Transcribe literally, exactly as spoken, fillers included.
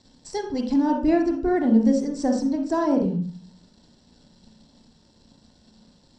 simply cannot bear the burden of this incessant anxiety.